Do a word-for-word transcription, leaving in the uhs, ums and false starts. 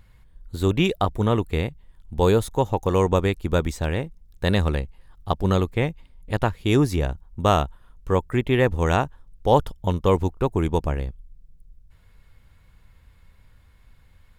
যদি আপোনালোকে বয়স্কসকলৰ বাবে কিবা বিচাৰে, তেনেহ'লে আপোনালোকে এটা সেউজীয়া বা প্ৰকৃতিৰে ভৰা পথ অন্তৰ্ভুক্ত কৰিব পাৰে।